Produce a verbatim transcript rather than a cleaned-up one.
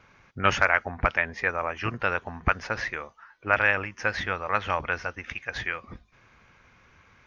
No serà competència de la Junta de Compensació la realització de les obres d'edificació.